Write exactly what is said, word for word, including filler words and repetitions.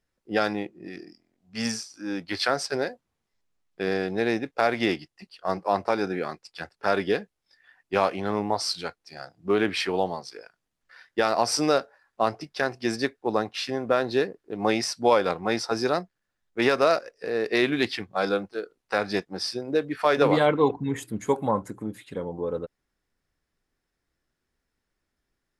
Yani e, biz e, geçen sene e, nereydi? Perge'ye gittik. Ant- Antalya'da bir antik kent. Perge. Ya inanılmaz sıcaktı yani. Böyle bir şey olamaz ya. Yani aslında antik kent gezecek olan kişinin bence e, Mayıs bu aylar. Mayıs, Haziran ve ya da e, Eylül, Ekim aylarını te- tercih etmesinde bir fayda Bir var. yerde okumuştum. Çok mantıklı bir fikir ama bu arada.